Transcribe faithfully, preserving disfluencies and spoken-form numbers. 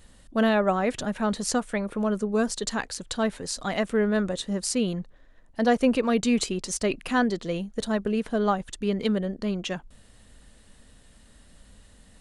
When I arrived, I found her suffering from one of the worst attacks of typhus I ever remember to have seen, and I think it my duty to state candidly that I believe her life to be in imminent danger.